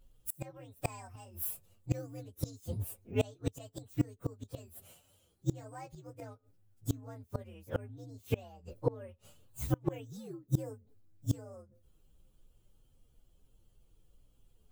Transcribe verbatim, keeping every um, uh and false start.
snowboarding style has no limitations, right? Which I think is really cool because, you know, a lot of people don't do one-footers or mini shred, or where you, you'll, you'll